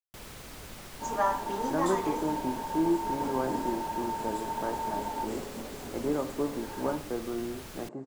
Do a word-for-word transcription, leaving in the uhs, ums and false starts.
Number sequence is three three one two two seven five nine eight. The date of birth is first February nineteen